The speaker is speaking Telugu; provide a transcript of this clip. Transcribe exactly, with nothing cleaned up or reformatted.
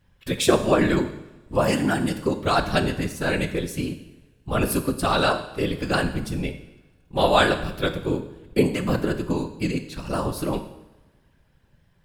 రిక్షా వాళ్ళు వైర్ నాణ్యతకు ప్రాధాన్యత ఇస్తారని తెలిసి మనసుకు చాలా తేలికగా అనిపించింది. మా వాళ్ళ భద్రతకు, ఇంటి భద్రతకు ఇది చాలా అవసరం.